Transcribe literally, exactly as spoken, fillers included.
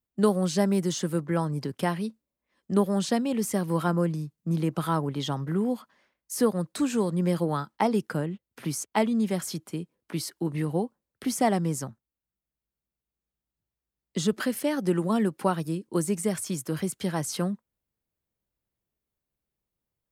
n'auront jamais de cheveux blancs ni de caries, n'auront jamais le cerveau ramolli ni les bras ou les jambes lourds, seront toujours numéro un à l'école, plus à l'université, plus au bureau, plus à la maison. Je préfère de loin le poirier aux exercices de respiration